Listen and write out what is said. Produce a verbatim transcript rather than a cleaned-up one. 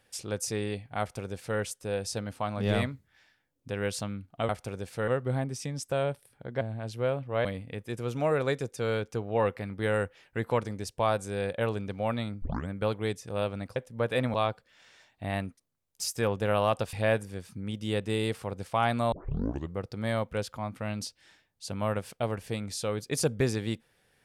So let's say after the first uh, semifinal yeah. game, there were some after the further behind the scenes stuff uh, as well, right? It it was more related to to work, and we are recording this pods uh, early in the morning in Belgrade, eleven o'clock. But anyway, and still there are a lot of head with media day for the final, Bartomeu press conference, some other other things. So it's it's a busy week.